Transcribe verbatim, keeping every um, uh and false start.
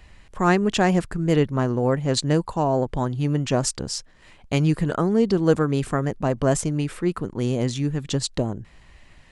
Crime which I have committed, my lord, has no call upon human justice, and you can only deliver me from it by blessing me frequently, as you have just done."